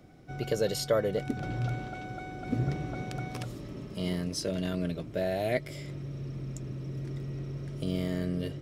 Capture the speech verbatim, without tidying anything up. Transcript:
because I just started it. And so now I'm going to go back and